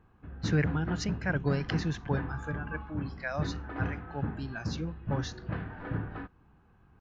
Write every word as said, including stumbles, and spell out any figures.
Su hermano se encargó de que sus poemas fueran republicados en una recopilación póstuma.